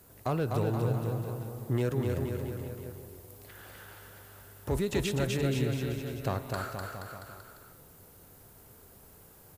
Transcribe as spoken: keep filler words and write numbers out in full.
ale dom nie runie. Powiedzieć nadziei tak,